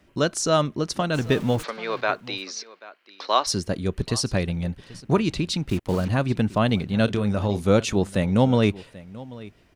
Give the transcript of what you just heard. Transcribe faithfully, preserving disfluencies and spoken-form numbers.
Let's um let's find out a bit more from you about these classes that you're participating in. What are you teaching people, and how have you been finding it? You know, doing the whole virtual thing. Normally,